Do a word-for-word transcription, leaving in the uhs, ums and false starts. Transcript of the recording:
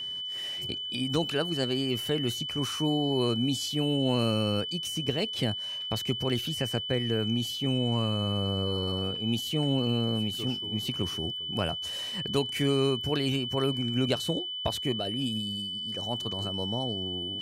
Et, et donc là, vous avez fait le cyclo-show euh, Mission euh, X Y, parce que pour les filles, ça s'appelle Mission euh, Mission euh, Mission cyclo-show. Voilà. Donc euh, pour les pour le, le garçon, parce que bah lui, il, il rentre dans un moment où